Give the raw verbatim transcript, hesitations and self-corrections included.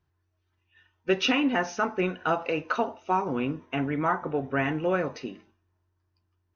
The chain has something of a cult following and remarkable brand loyalty.